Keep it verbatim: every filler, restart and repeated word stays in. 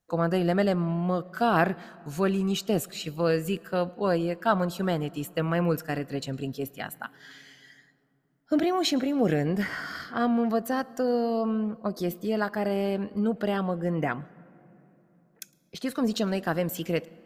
Recomandările mele măcar vă liniștesc și vă zic că bă, e cam în humanity, suntem mai mulți care trecem prin chestia asta. În primul și în primul rând, am învățat uh, o chestie la care nu prea mă gândeam. Știți cum zicem noi că avem secret